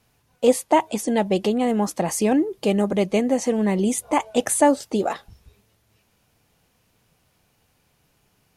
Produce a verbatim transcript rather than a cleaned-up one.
Esta es una pequeña demostración que no pretende ser una lista exhaustiva.